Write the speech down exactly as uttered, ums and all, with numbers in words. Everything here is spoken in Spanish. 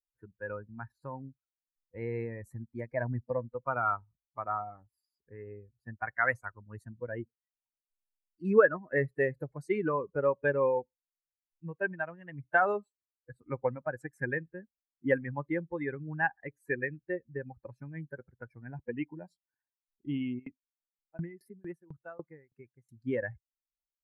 pero en Mason eh, sentía que era muy pronto para, para eh, sentar cabeza, como dicen por ahí. Y bueno, este, esto fue así, lo, pero, pero no terminaron enemistados, eso, lo cual me parece excelente, y al mismo tiempo dieron una excelente demostración e interpretación en las películas, y a mí sí me hubiese gustado que, que, que siguiera.